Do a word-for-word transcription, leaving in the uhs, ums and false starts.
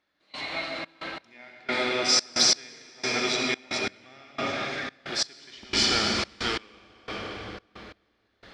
Nějak jsem si tam nerozuměl zejména, prostě přišel jsem